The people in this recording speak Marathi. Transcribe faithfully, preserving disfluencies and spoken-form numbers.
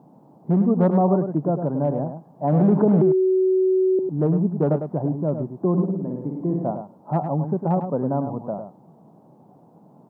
हिंदू धर्मावर टीका करणाऱ्या अँग्लिकन लैंगिक दडपशाहीच्या विक्टोरियन नैतिकतेचा हा अंशतः परिणाम होता.